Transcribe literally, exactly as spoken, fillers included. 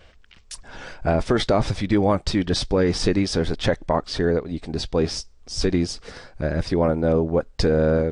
Uh, first off, if you do want to display cities, there's a checkbox here that you can display cities. Uh, if you want to know what uh,